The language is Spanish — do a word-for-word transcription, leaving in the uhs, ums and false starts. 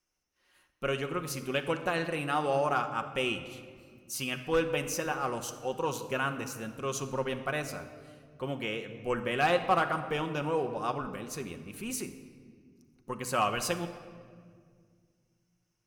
Pero yo creo que si tú le cortas el reinado ahora a Paige, sin él poder vencer a los otros grandes dentro de su propia empresa, como que volver a él para campeón de nuevo va a volverse bien difícil. Porque se va a ver seguro.